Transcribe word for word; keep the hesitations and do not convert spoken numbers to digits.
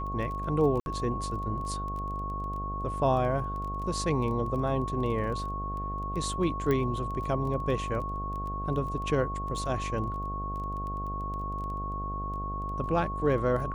picnic and all its incidents. The fire, the singing of the mountaineers, his sweet dreams of becoming a bishop, and of the church procession. The Black River had